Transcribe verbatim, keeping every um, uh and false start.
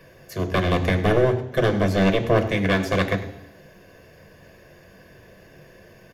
területén belül különböző reporting rendszereket